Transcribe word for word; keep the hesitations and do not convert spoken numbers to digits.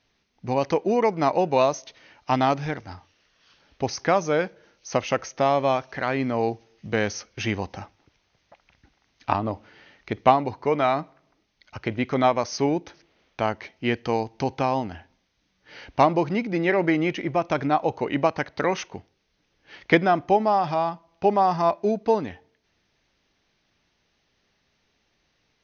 Bola to úrodná oblasť a nádherná. Po skaze sa však stáva krajinou bez života. Áno, keď Pán Boh koná a keď vykonáva súd, tak je to totálne. Pán Boh nikdy nerobí nič iba tak na oko, iba tak trošku. Keď nám pomáha, pomáha úplne.